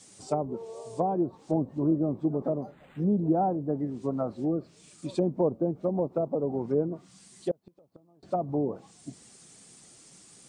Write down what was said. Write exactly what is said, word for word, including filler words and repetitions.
Sábado, vários pontos do Rio Grande do Sul botaram milhares de agricultores nas ruas. Isso é importante para mostrar para o governo que a situação não está boa.